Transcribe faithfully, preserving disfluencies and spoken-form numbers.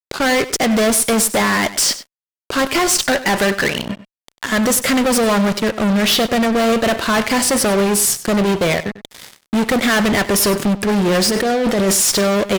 part of this is that podcasts are evergreen. Um, this kind of goes along with your ownership in a way, but a podcast is always going to be there. You can have an episode from three years ago that is still a